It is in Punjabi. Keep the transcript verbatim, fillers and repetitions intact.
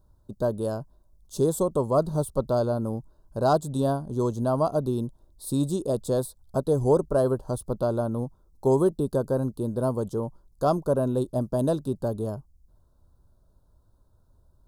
ਕੀਤਾ ਗਿਆ। ਛੇ ਸੌ ਤੋਂ ਵੱਧ ਹਸਪਤਾਲਾਂ ਨੂੰ ਰਾਜ ਦੀਆਂ ਯੋਜਨਾਵਾਂ ਅਧੀਨ ਸੀ ਜੀ ਐੱਚ ਐੱਸ ਅਤੇ ਹੋਰ ਪ੍ਰਾਈਵੇਟ ਹਸਪਤਾਲਾਂ ਨੂੰ ਕੋਵਿਡ ਟੀਕਾਕਰਨ ਕੇਂਦਰਾਂ ਵਜੋਂ ਕੰਮ ਕਰਨ ਲਈ ਐਮਪੈਨਲ ਕੀਤਾ ਗਿਆ।